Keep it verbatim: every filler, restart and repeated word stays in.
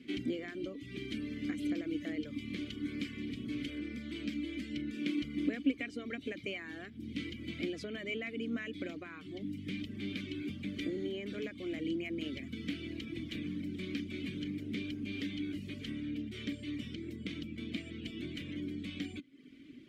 llegando hasta la mitad del ojo. Voy a aplicar sombra plateada en la zona del lagrimal, pero abajo, uniéndola con la línea negra.